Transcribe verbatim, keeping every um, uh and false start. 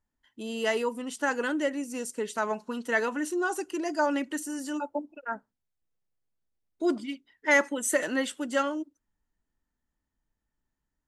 E aí eu vi no Instagram deles isso, que eles estavam com entrega. Eu falei assim, nossa, que legal, nem preciso de ir lá comprar. Podia, é, pu- cê- eles podiam.